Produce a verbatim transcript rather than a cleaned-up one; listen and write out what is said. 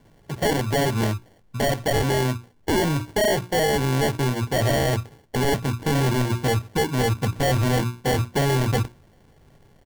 Kind of gardening, but I mean, in fast forward looking at the have an opportunity for fitness the president for staying with the